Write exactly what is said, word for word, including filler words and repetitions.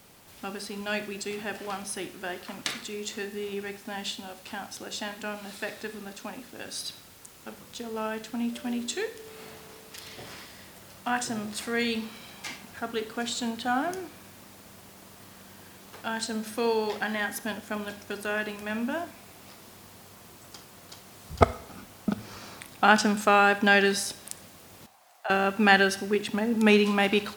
Obviously note we do have one seat vacant due to the resignation of Councillor Chandon, effective on the twenty-first of July twenty twenty-two. Item three, public question time. Item four, announcement from the presiding member. Item five, notice of matters for which meeting may be